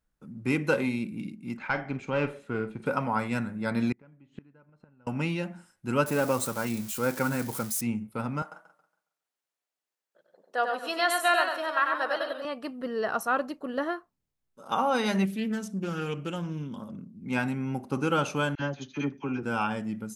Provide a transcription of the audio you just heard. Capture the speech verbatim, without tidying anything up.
بيبدأ ي- يتحجم شوية في في فئة معينة. يعني اللي كان بيشتري ده مثلا لو مية، دلوقتي ده بقوا سبعين، شوية كمان هيبقوا خمسين، فاهمة؟ طب في ناس فعلا فيها معاها مبالغ ان هي تجيب الاسعار دي كلها؟ اه يعني في ناس ب- ربنا م- يعني مقتدرة شوية انها تشتري كل ده عادي، بس